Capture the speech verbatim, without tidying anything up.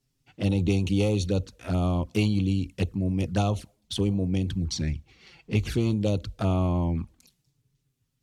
En ik denk juist dat uh, één juli het moment, daar zo'n moment moet zijn. Ik vind dat uh,